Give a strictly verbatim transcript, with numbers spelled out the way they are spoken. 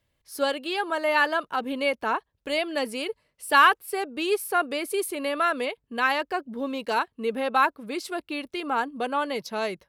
स्वर्गीय मलयालम अभिनेता प्रेम नजीर सात सए बीस सँ बेसी सिनेमामे नायकक भूमिका निभयबाक विश्व कीर्तिमान बनौने छथि।